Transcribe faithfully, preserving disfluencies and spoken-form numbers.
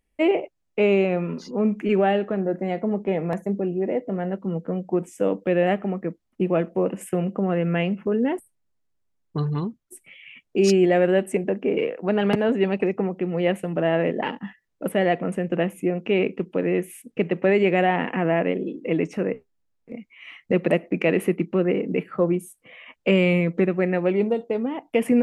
eh, un, igual cuando tenía como que más tiempo libre, tomando como que un curso, pero era como que igual por Zoom, como de mindfulness. Ujú. Y la verdad siento que, bueno, al menos yo me quedé como que muy asombrada de la, o sea, la concentración que, que puedes, que te puede llegar a, a dar el, el hecho de, de, de practicar ese tipo de, de hobbies. Eh, pero bueno, volviendo al tema, casi no